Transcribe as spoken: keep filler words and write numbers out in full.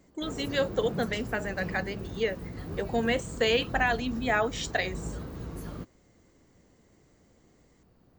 Inclusive, eu tô também fazendo academia. Eu comecei para aliviar o estresse.